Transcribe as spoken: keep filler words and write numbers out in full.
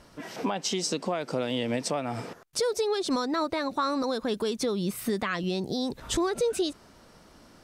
卖七十块可能也没赚啊。究竟为什么闹蛋荒？农委会归咎于四大原因，除了近期